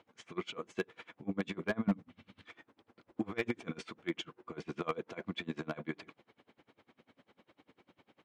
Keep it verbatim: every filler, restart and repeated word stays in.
slušalce umeđu vremenu, uvedite nas u priču koja se zove takmičenje za najbolju tehnologiju.